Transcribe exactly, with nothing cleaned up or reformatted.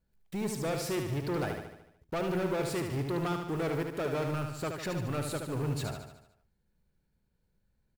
तीस वर्षे धितोलाई पन्ध्र वर्षे धितोमा पुनर्वित्त गर्न सक्षम हुन सक्नुहुन्छ।